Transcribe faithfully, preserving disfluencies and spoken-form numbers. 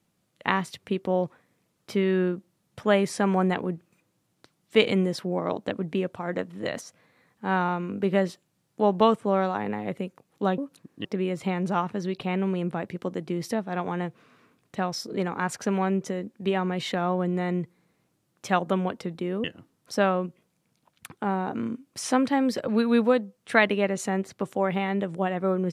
asked people to play someone that would fit in this world, that would be a part of this. Um, because, well, both Lorelai and I, I think, like to be as hands-off as we can when we invite people to do stuff. I don't want to tell, you know, ask someone to be on my show and then tell them what to do. Yeah. So um, sometimes we, we would try to get a sense beforehand of what everyone was